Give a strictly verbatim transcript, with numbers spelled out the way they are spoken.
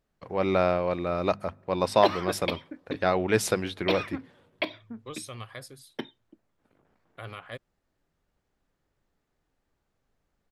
ولا ولا لأ، ولا صعب مثلا يعني، ولسه مش دلوقتي؟ بص انا حاسس انا حاسس